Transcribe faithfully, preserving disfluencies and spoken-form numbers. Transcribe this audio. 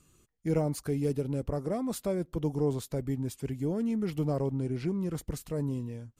Иранская ядерная программа ставит под угрозу стабильность в регионе и международный режим нераспространения.